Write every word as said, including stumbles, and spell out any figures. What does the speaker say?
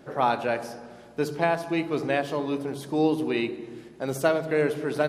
projects. This past week was National Lutheran Schools Week, and the seventh graders presented